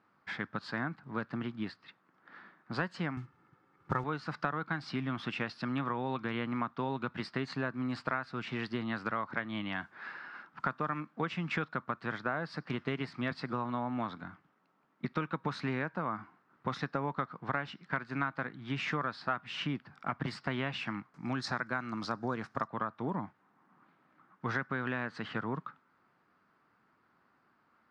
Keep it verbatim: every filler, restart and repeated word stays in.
пациент в этом регистре. Затем проводится второй консилиум с участием невролога, реаниматолога, представителя администрации учреждения здравоохранения, в котором очень четко подтверждаются критерии смерти головного мозга. И только после этого, после того, как врач-координатор еще раз сообщит о предстоящем мультиорганном заборе в прокуратуру, уже появляется хирург,